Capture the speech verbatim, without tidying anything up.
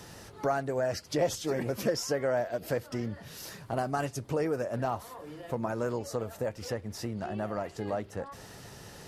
Brando-esque gesturing with this cigarette at fifteen, and I managed to play with it enough for my little sort of thirty second scene that I never actually liked it.